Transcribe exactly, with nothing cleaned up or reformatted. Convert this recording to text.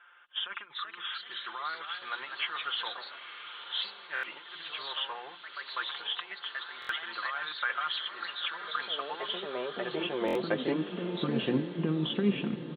Second proof is derived from the nature of the soul. Seeing that the individual soul, like the state, has been divided by us in its three principles. Meditation means, I think, demonstration.